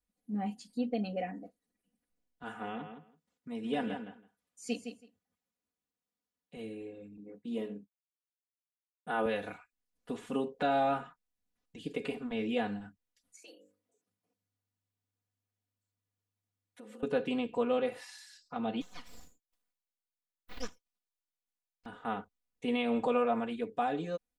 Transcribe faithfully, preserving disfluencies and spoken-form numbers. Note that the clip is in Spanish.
No es chiquita ni grande. Ajá. Mediana. Sí. Eh, bien. A ver, tu fruta, dijiste que es mediana. Sí. Tu fruta tiene colores amarillos. Ajá. ¿Tiene un color amarillo pálido?